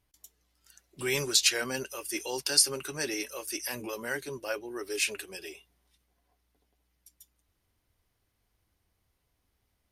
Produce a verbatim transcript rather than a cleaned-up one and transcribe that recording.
Green was chairman of the Old Testament Committee of the Anglo-American Bible Revision Committee.